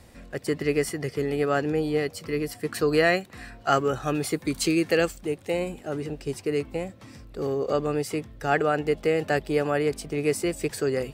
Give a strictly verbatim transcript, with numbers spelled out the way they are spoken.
अच्छे तरीके से धकेलने के बाद में ये अच्छी तरीके से फिक्स हो गया है। अब हम इसे पीछे की तरफ देखते हैं, अब इसे हम खींच के देखते हैं। तो अब हम इसे गांठ बांध देते हैं ताकि हमारी अच्छी तरीके से फिक्स हो जाए।